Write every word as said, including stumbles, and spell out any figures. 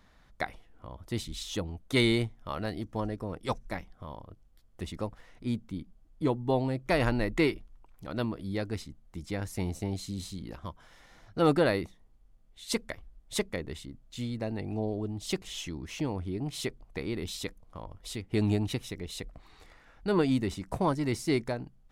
钙哦，这是上低哦。咱一般咧讲药钙哦，就是讲伊伫药网的钙含内底哦，那么伊啊个是伫遮生生死死啦吼。那么过来色钙，色钙就是指咱的五蕴色受想行识第一个色哦，色形形色色的色。那么伊就是看这个世间